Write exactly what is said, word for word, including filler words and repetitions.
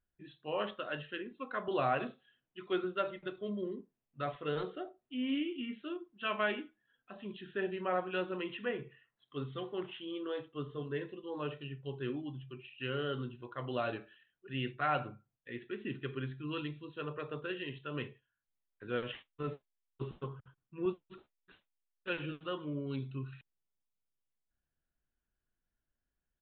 exposta a diferentes vocabulários de coisas da vida comum da França, e isso já vai, assim, te servir maravilhosamente bem. Exposição contínua, exposição dentro de uma lógica de conteúdo, de cotidiano, de vocabulário orientado, é específico. É por isso que o Duolingo funciona para tanta gente também. Mas eu acho que a música ajuda muito.